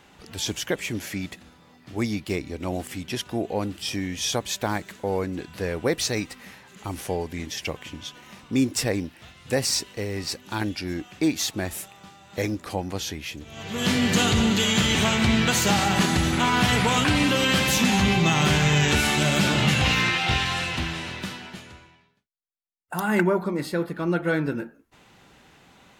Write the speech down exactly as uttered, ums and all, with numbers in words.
the subscription feed where you get your normal feed. Just go on to Substack on the website and follow the instructions. Meantime, this is Andrew H. Smith in Conversation. Hi, welcome to Celtic Underground. And